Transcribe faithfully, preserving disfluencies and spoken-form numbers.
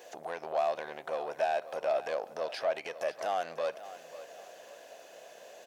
where the Wild are going to go with that, but uh, they'll they'll try to get that done. But